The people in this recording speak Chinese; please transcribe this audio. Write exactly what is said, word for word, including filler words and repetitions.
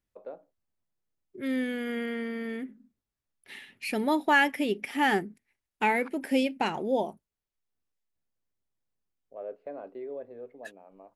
好的，嗯，什么花可以看而不可以把握？我的天呐，第一个问题就这么难吗？